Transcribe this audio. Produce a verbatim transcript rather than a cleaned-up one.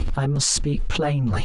I must speak plainly.